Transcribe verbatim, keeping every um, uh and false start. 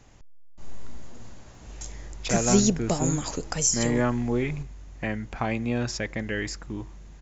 Jalan Dusun, Mariam Way, and Pioneer Secondary School.